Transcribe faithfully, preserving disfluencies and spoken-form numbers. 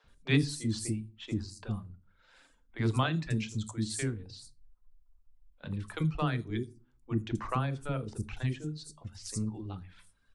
This, you see, she has done, because my intentions grew serious, and if complied with, would deprive her of the pleasures of a single life.